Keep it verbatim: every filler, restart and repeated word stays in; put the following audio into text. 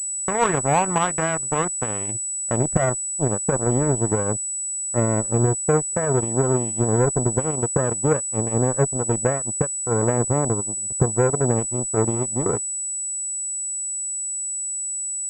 story of on my dad's birthday, and he passed, you know, several years ago, uh, and his first car that he really, you know, opened the vein to try to get, and, and ultimately bought and kept for a long time, was a convertible nineteen forty-eight Buick.